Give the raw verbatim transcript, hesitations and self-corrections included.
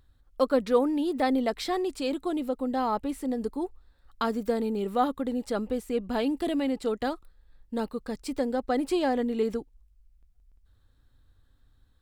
ఒక డ్రోన్ని దాని లక్ష్యాన్ని చేరుకోనివ్వకుండా ఆపేసినందుకు, అది దాని నిర్వాహకుడిని చంపేసే భయంకరమైన చోట నాకు ఖచ్చితంగా పని చెయ్యాలని లేదు.